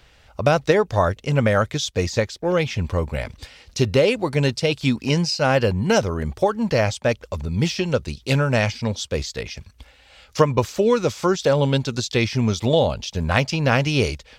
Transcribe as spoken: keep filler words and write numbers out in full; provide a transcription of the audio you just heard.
about their part in America's space exploration program. Today, we're going to take you inside another important aspect of the mission of the International Space Station. From before the first element of the station was launched in nineteen ninety-eight